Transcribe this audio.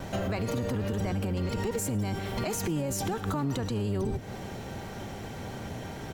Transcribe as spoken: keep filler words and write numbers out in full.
වැඩිදුර තොරතුරු දැන ගැනීමට පිවිසන්න S B S dot com dot A U